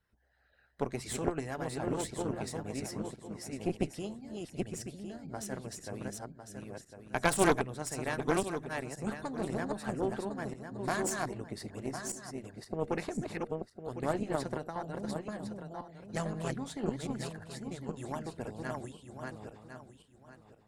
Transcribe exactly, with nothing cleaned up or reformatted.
Porque si solo le damos a los hijos lo que se merecen, qué pequeña y qué mezquina va a ser nuestra vida. ¿Acaso lo que nos hace grandes no es cuando le damos al otro más de lo que se merece? Como por ejemplo, cuando alguien nos ha tratado mal, y aunque no se lo merezca, igual lo perdonamos.